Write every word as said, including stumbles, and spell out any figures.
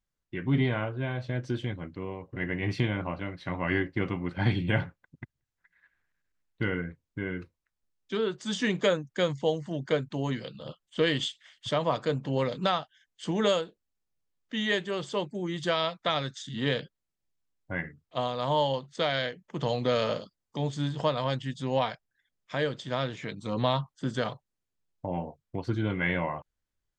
也不一定啊。现在现在资讯很多，每个年轻人好像想法又又都不太一样。对对就是资讯更更丰富、更多元了，所以想法更多了。那除了毕业就受雇一家大的企业哎，啊、然后在不同的公司换来换去之外，还有其他的选择吗？是这样？哦，我是觉得没有啊。